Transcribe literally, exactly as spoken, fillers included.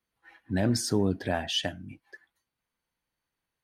Nem szólt rá semmit.